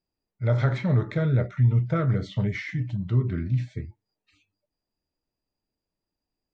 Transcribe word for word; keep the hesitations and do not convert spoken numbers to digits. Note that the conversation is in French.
L'attraction locale la plus notable sont les chutes d'eau de Liffey.